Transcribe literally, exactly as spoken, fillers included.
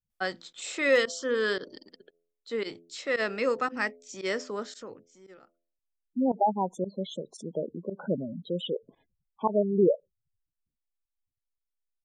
呃，却是对，却没有办法解锁手机了。没有办法解锁手机的一个可能就是他的脸。